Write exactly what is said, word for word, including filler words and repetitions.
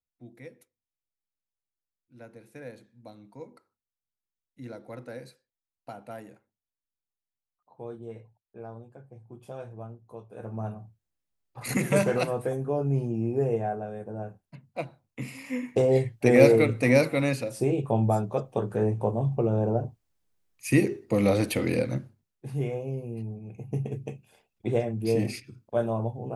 Phuket, la tercera es Bangkok y la cuarta es Pattaya. Oye, la única que he escuchado es Bangkok, hermano. Pero no tengo ni idea, la verdad. ¿Te quedas con, Este, te quedas con esa? sí, con Bangkok porque desconozco, la verdad. Sí, pues lo has hecho bien, ¿eh? Bien, bien, Sí, bien. sí. Bueno, vamos una